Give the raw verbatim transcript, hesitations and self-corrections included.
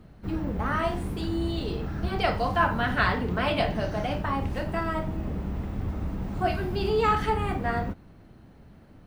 อยู่ได้สิเนี่ยเดี๋ยวก็กลับมาหาหรือไม่เดี๋ยวเธอก็ได้ไปด้วยกันเฮ้ยมันไม่ได้ยากขนาดนั้น